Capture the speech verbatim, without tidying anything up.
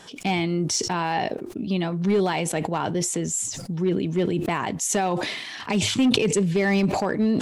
and, uh, you know, realize like, wow, this is really, really bad. So I think it's very important